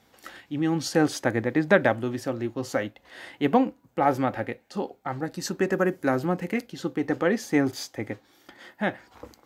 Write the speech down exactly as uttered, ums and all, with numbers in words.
Immune sales থাকে, that is the WB sell leucocyte, এবং plasma থাকে। তো আমরা কিছু পেতে পারি প্লাজমা থেকে, কিছু পেতে পারি সেলস থেকে। হ্যাঁ,